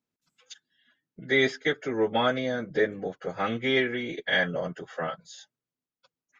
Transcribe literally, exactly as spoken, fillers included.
They escaped to Romania, then moved to Hungary and on to France.